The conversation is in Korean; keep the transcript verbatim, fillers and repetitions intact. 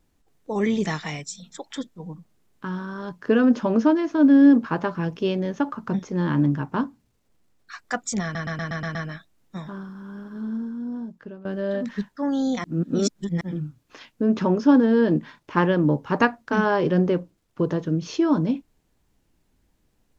멀리 나가야지. 속초 쪽으로. 아, 그러면 정선에서는 바다 가기에는 썩 응. 가깝지는 않은가 봐? 가깝진 않아. 않아, 않아, 않아, 않아. 어. 아, 그러면은, 좀 교통이 안 음, 음, 음. 되시구나. 음. 그럼 정선은 다른 뭐 응. 바닷가 이런 데보다 좀 시원해?